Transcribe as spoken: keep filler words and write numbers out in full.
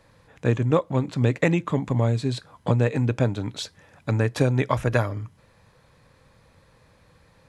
They did not want to make any compromises on their independence, and they turned the offer down.